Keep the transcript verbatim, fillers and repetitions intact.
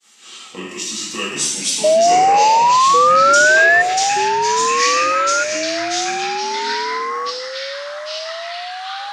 Ale prostě si to jako spousta lidí zahrává.